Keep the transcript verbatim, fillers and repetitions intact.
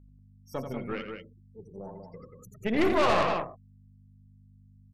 something to drink. Can you, uh,